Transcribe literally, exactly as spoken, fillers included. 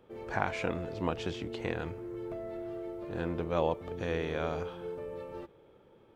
passion as much as you can and develop a uh,